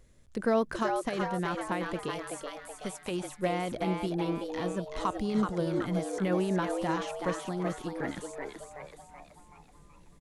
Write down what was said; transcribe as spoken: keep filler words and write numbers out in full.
The girl caught the girl sight of him outside the gates, his face red and beaming as a poppy in bloom and his snowy mustache bristling with eagerness.